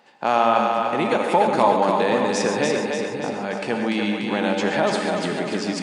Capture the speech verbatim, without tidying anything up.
Um, and he got a phone call one day, and they said, hey, uh, can we rent out your house for the year because he's